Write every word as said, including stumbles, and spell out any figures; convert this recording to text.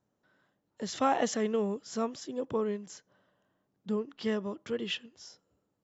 as far as I know some Singaporeans don't care about traditions